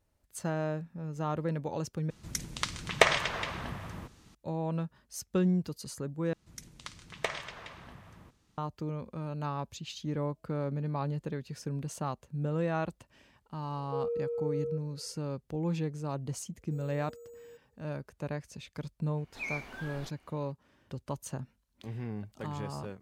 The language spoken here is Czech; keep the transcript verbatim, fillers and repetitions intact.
zároveň, nebo alespoň on splní to, co slibuje na příští rok minimálně tedy o těch sedmdesát miliard a jako jednu z položek za desítky miliard, které chce škrtnout, tak řekl dotace. Mm-hmm, takže a se